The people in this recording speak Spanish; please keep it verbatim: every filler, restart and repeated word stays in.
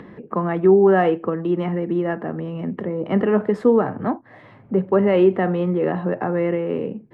con ayuda y con líneas de vida también entre, entre los que suban, ¿no? Después de ahí también llegas a ver eh,